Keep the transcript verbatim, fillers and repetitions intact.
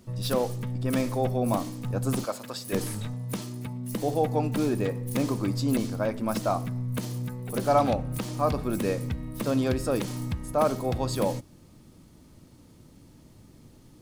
自称イケメン広報マン八塚聡です。広報コンクールで全国いちいに輝きました。これからもハードフルで人に寄り添い伝わる広報誌を